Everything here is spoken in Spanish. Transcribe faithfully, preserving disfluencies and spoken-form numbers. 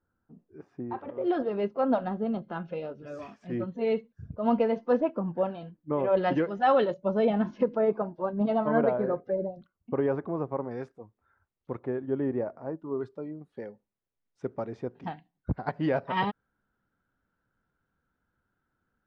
Sí, Aparte los bebés cuando nacen están feos luego, sí. entonces como que después se componen, No, pero la y yo, esposa o el esposo ya no se puede componer a no, menos de que mira, lo eh, operen. pero ya sé cómo zafarme de esto. Porque yo le diría, ay, tu bebé está bien feo. Se parece a ti. Ajá. Ay, ya. Ah,